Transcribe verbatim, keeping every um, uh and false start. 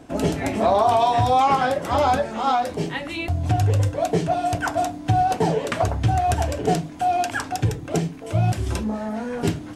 Oh, all right, all right, all right. I mean...